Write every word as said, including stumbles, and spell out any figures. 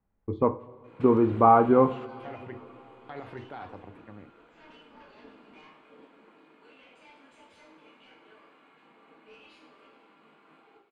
Non so dove sbaglio. Fai la, fri- fai la frittata praticamente.